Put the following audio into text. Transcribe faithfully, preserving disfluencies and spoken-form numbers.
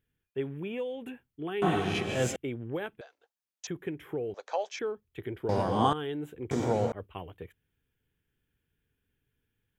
They wield language as a weapon to control the culture, to control our minds, and control our politics.